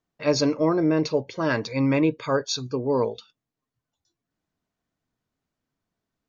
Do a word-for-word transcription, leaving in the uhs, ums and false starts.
as an ornamental plant in many parts of the world.